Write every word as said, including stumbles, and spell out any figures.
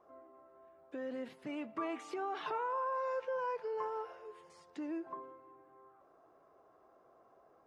But if he breaks your heart like lovers do,